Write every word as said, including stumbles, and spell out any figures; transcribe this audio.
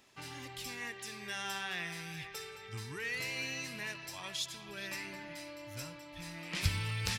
I can't deny the rain that washed away the pain.